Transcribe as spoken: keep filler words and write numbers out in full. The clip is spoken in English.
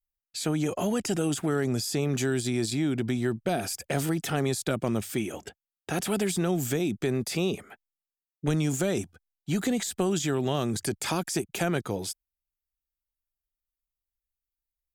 So you owe it to those wearing the same jersey as you to be your best every time you step on the field. That's why there's no vape in team. When you vape, you can expose your lungs to toxic chemicals